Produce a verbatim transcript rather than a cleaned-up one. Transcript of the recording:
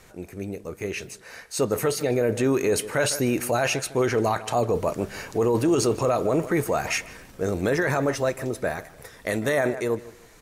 in convenient locations. So the first thing I'm going to do is press the flash exposure lock toggle button. What it'll do is it'll put out one pre-flash, it'll measure how much light comes back, and then it'll